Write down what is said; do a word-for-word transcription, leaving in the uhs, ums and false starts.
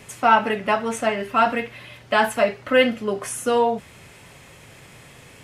fabric, double-sided fabric. That's why print looks so